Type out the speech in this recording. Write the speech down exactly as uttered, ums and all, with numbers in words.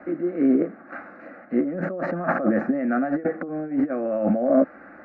演奏しますとですね、ななじゅっぷん以上も